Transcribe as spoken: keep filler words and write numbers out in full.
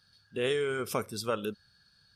Det är ju faktiskt väldigt